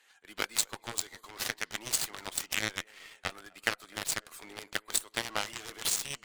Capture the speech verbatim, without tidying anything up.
Ribadisco cose che conoscete benissimo, i nostri generi hanno dedicato diversi approfondimenti a questo tema irreversibile.